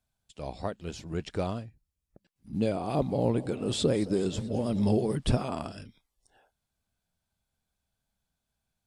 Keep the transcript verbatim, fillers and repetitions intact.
A heartless rich guy? Now, I'm only going to say this one more time.